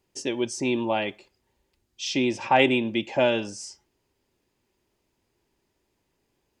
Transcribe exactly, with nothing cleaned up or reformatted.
it would seem like she's hiding because